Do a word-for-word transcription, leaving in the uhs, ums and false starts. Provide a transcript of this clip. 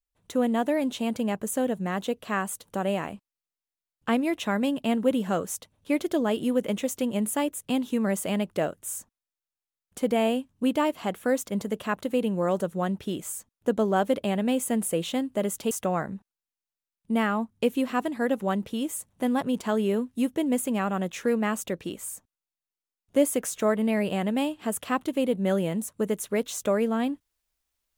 to another enchanting episode of Magic Cast dot A I. I'm your charming and witty host, here to delight you with interesting insights and humorous anecdotes. Today, we dive headfirst into the captivating world of One Piece, the beloved anime sensation that is taking storm. Now, if you haven't heard of One Piece, then let me tell you, you've been missing out on a true masterpiece. This extraordinary anime has captivated millions with its rich storyline,